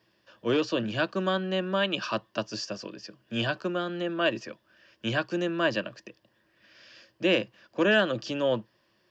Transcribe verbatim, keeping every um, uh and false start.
およそにひゃくまんねんまえに発達したそうですよ。にひゃくまんねんまえですよ。にひゃくねんまえじゃなくて。で、これらの機能